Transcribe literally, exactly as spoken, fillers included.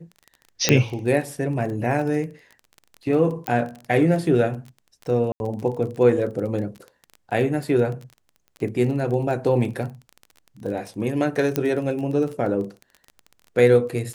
eh, Sí, jugué a hacer maldades. Yo, a- hay una ciudad, esto un poco spoiler, pero mira, hay una ciudad que tiene una bomba atómica de las mismas que destruyeron el mundo de Fallout, pero que